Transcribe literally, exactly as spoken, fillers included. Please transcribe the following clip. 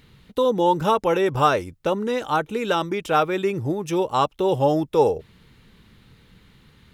તો મોંઘા પડે ભાઈ તમને આટલી લાંબી ટ્રાવેલિંગ હું જો આપતો હોઉં તો